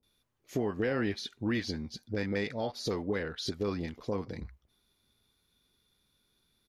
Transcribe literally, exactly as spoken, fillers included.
For various reasons, they may also wear civilian clothing.